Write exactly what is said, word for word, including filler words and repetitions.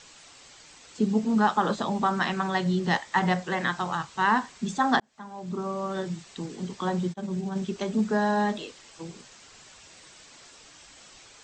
Sibuk nggak? Kalau seumpama emang lagi nggak ada plan atau apa, bisa nggak kita ngobrol gitu untuk kelanjutan hubungan kita juga gitu.